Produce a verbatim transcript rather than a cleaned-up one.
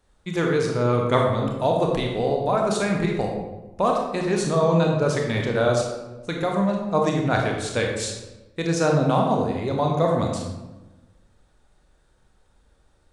Either is it a government of the people by the same people, but it is known and designated as the government of the United States. It is an anomaly among governments.